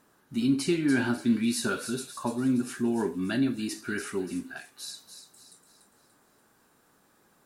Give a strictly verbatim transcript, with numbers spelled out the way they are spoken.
The interior has been resurfaced, covering the floor of many of these peripheral impacts.